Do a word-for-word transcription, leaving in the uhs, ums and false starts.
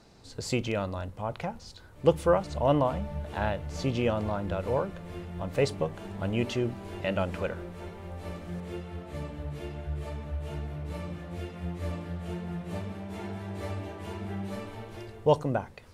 It's a C G Online podcast. Look for us online at c g online dot org, on Facebook, on YouTube, and on Twitter. Welcome back.